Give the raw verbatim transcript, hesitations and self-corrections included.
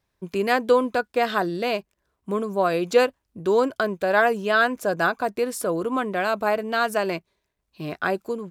antenna दोन टक्के हाल्लें म्हूण व्हॉयेजर दोन अंतराळ यान सदांखातीर सौर मंडळाभायर ना जालें हें आयकून